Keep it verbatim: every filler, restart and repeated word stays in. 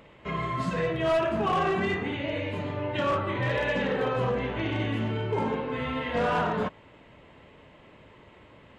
Señor, por mi bien, yo quiero vivir un día.